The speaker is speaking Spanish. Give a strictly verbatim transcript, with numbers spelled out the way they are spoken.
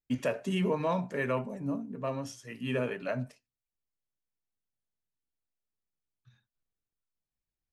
Evitativo, ¿no? Pero bueno, vamos a seguir adelante.